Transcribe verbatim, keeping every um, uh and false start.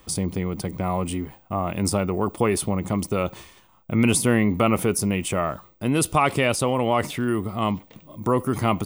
Same thing with technology uh, inside the workplace when it comes to administering benefits in H R. In this podcast, I want to walk through um, broker compensation.